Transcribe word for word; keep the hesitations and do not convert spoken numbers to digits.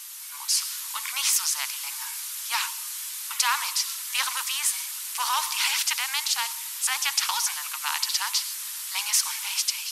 muss. Und nicht so sehr die Länge. Ja, und damit wäre bewiesen, worauf die Hälfte der Menschheit seit Jahrtausenden gewartet hat. Länge ist unwichtig.